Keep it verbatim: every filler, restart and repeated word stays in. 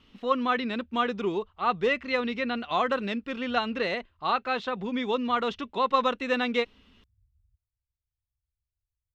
Phone ಮಾಡಿ ನೆನಪು ಮಾಡಿದ್ರು ಆ ಬೇಕರಿ ಅವನಿಗೆ ನನ್ನ ಆರ್ಡರ್ ನೆನ್ಪಿರ್ಲಿಲ್ಲ ಅಂದ್ರೆ ಆಕಾಶ ಭೂಮಿ ಒಂದ್ ಮಾಡೋಷ್ಟು ಕೋಪ ಬರ್ತಿದೆ ನಂಗೆ.